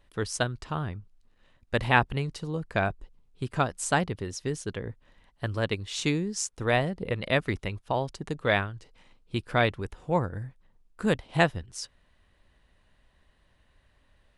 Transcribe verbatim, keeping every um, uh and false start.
for some time, but happening to look up, he caught sight of his visitor, and letting shoes, thread, and everything fall to the ground, he cried with horror, "Good heavens!